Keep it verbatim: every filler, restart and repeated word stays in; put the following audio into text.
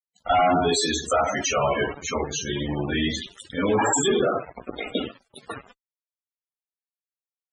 And this is the battery charger, which obviously you will need in order to do that.